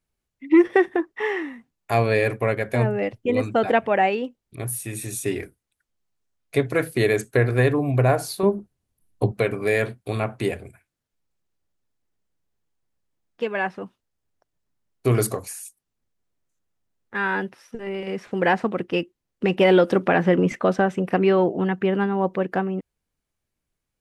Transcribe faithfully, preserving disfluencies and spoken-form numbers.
A ver, por acá tengo A otra ver, ¿tienes pregunta. otra por ahí? Ah, sí, sí, sí. ¿Qué prefieres, perder un brazo o perder una pierna? ¿Qué brazo? Tú lo escoges. Ah, entonces un brazo porque me queda el otro para hacer mis cosas. En cambio, una pierna no voy a poder caminar.